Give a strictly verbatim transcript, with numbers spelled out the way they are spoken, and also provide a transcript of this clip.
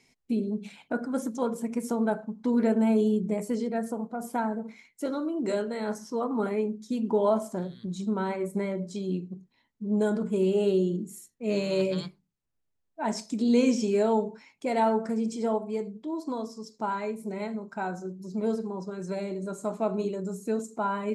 Sim, é o que você falou dessa questão da cultura, né, e dessa geração passada. Se eu não me engano, é a sua mãe que gosta Hum, demais, né, de Nando Reis, é, uhum, acho que Legião, que era algo que a gente já ouvia dos nossos pais, né, no caso dos meus irmãos mais velhos, da sua família, dos seus pais.